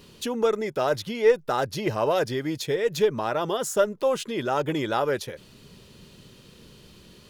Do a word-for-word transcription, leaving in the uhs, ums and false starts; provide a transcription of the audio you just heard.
ચુંબરની તાજગી એ તાજી હવા જેવી છે, જે મારામાં સંતોષની લાગણી લાવે છે.